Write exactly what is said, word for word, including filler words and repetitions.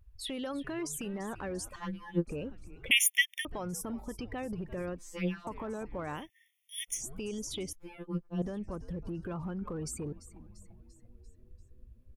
শ্ৰীলংকাৰ চীনা আৰু স্থানীয় লোকে খ্ৰীষ্টাব্দ পঞ্চম শতিকাৰ ভিতৰত সকলৰ পৰা ষ্টীল সৃষ্টিৰ উৎপাদন পদ্ধতি গ্ৰহণ কৰিছিল।